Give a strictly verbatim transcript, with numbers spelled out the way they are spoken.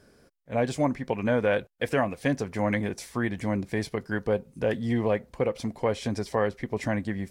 And I just wanted people to know that if they're on the fence of joining, it's free to join the Facebook group, but that you like put up some questions as far as people trying to give you